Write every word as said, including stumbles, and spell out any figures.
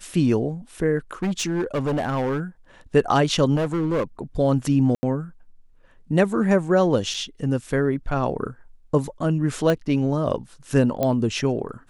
Feel, fair creature of an hour, that I shall never look upon thee more, never have relish in the fairy power of unreflecting love than on the shore.